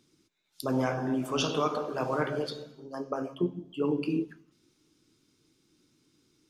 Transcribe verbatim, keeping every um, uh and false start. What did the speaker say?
Baina glifosatoak laborariez nahi baditu, jonki...